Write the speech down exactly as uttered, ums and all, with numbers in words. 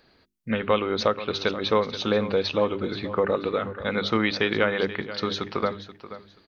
Me ei palu ju sakslastel või soomlastel enda eest laulupidusid korraldada, enne suviseid jaanilepkeid tutvutada.